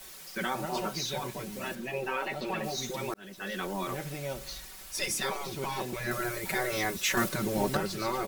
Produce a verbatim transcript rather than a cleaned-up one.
Stavamo nell'aziendale con delle sue modalità di lavoro. Sì, siamo un po' come gli americani uncharted waters, no?